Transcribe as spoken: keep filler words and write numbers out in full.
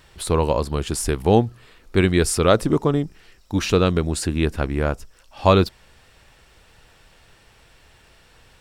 سراغ آزمایش سوم، بریم یه استراحتی بکنیم. گوش دادن به موسیقی طبیعت حالت